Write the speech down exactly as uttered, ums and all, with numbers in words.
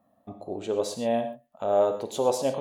že vlastně to, co vlastně jako